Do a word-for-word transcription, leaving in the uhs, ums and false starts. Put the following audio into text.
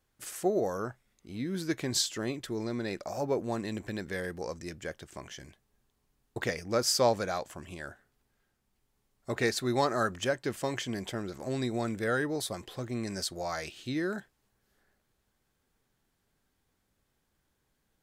four, use the constraint to eliminate all but one independent variable of the objective function. Okay, let's solve it out from here. Okay, so we want our objective function in terms of only one variable, so I'm plugging in this y here.